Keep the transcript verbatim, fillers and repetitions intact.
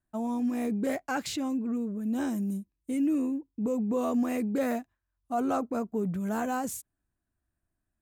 àwọn ọmọ ẹgbẹ́ Action Group náà ní inú gbogbo ọmọ ẹgbẹ́ ọlọ́pẹ kò dùn rárá sí